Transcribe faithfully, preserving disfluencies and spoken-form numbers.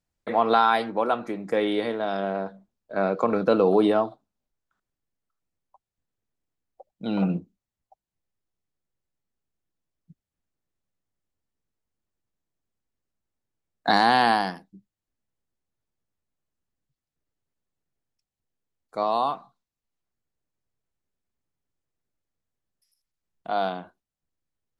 Game online, Võ Lâm truyền kỳ hay là ờ, con đường tơ lụa gì không? Ừ. À, có. Ờ,